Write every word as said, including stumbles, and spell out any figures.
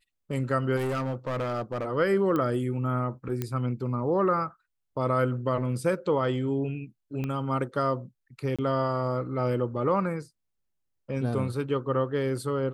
En cambio, digamos, para, para béisbol hay una, precisamente una bola. Para el baloncesto hay un, una marca que es la, la de los balones. Claro. Entonces yo creo que eso es